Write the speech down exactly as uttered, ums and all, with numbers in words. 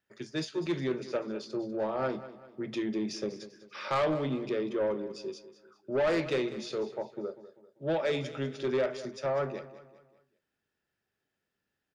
because this will give you understanding as to why we do these things, how we engage audiences, why are games so popular, what age groups do they actually target.